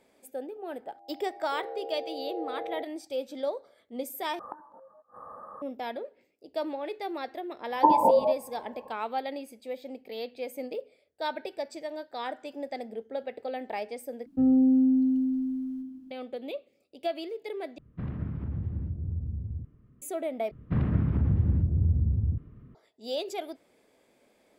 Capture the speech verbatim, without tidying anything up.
మౌనిత. ఇక కార్తీక్ అయితే ఏం మాట్లాడని స్టేజ్లో నిస్సాయ ఉంటాడు. ఇక మౌనిత మాత్రం అలాగే సీరియస్గా అంటే కావాలని ఈ సిచ్యువేషన్ని క్రియేట్ చేసింది కాబట్టి ఖచ్చితంగా కార్తీక్ని తన గ్రిప్లో పెట్టుకోవాలని ట్రై చేస్తుంది ఉంటుంది. ఇక వీళ్ళిద్దరి మధ్య ఎపిసోడ్ ఎండ్ అయిపోయింది. ఏం జరుగుతుంది